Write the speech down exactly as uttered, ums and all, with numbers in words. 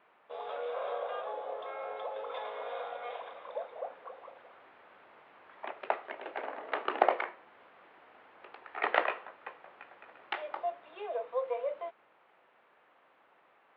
It's a beautiful day at the